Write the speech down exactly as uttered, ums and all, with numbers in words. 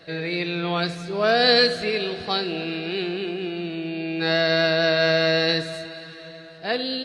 الوسواس الخناس